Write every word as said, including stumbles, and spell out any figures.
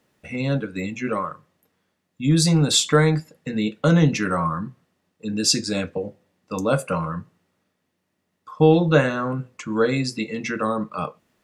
hand of the injured arm. Using the strength in the uninjured arm, in this example, the left arm, pull down to raise the injured arm up.